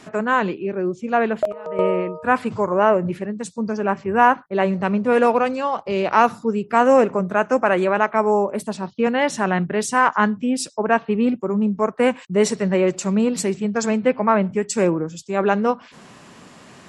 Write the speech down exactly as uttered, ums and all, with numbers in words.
peatonal y reducir la velocidad del tráfico rodado en diferentes puntos de la ciudad, el Ayuntamiento de Logroño eh, ha adjudicado el contrato para llevar a cabo estas acciones a la empresa Antis Obra Civil por un importe de setenta y ocho mil seiscientos veinte coma veintiocho euros. Estoy hablando